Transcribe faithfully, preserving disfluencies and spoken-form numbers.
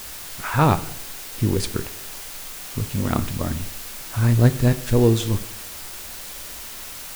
"Aha," he whispered, looking round to Barney. "I like that fellow's look."